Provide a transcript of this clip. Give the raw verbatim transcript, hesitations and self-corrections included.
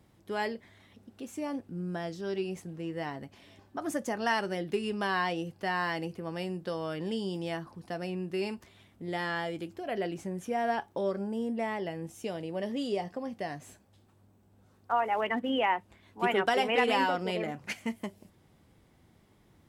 actual y que sean mayores de edad. Vamos a charlar del tema y está en este momento en línea justamente la directora, la licenciada Ornella Lancioni. Buenos días, ¿cómo estás? Hola, buenos días. Disculpa bueno, la espera, Ornella.